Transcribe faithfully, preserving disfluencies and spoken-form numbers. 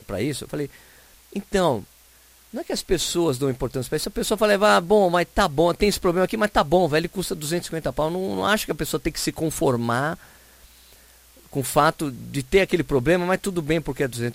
para isso, eu falei, então, não é que as pessoas dão importância para isso, a pessoa fala, ah, bom, mas tá bom, tem esse problema aqui, mas tá bom, velho, ele custa duzentos e cinquenta pau. Não, não acho que a pessoa tem que se conformar com o fato de ter aquele problema, mas tudo bem porque é duzentos